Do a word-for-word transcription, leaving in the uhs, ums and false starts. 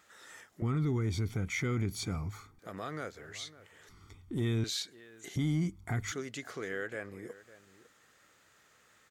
One of the ways that that showed itself, among others, is he actually declared, and